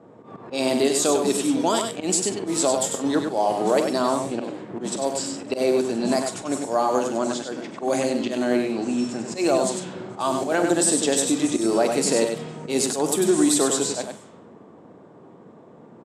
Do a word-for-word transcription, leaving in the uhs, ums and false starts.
And so if you want instant results from your blog right now, you know, results today within the next twenty-four hours, want to start to go ahead and generating leads and sales, um, what I'm going to suggest you to do, like I said, is go through the resources